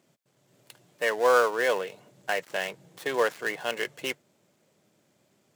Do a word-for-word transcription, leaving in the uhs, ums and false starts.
There were really, I think, two or three hundred people